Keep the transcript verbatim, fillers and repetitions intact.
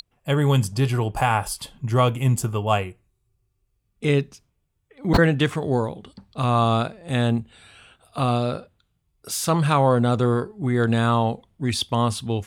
everyone's digital past drug into the light. It, we're in a different world. Uh, and uh, somehow or another, we are now responsible